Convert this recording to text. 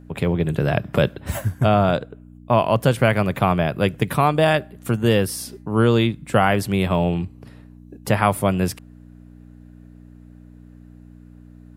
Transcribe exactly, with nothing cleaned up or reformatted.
okay, we'll get into that. But uh, I'll, I'll touch back on the combat. Like, the combat for this really drives me home to how fun this